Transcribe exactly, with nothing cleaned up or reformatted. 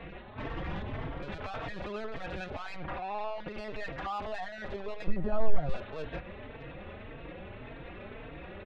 Dispatch is delivered. Resident nine, call the engine, Kamala Harris to Wilmington, Delaware. Let's listen.